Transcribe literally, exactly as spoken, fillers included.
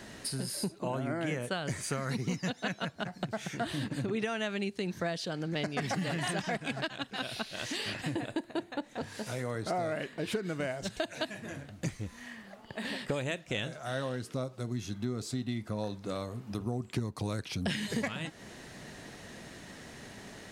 This is all you all get. Right, sorry. We don't have anything fresh on the menu today. Sorry. I always all thought, right. I shouldn't have asked. Go ahead, Ken. I, I always thought that we should do a C D called uh, The Roadkill Collection. Right.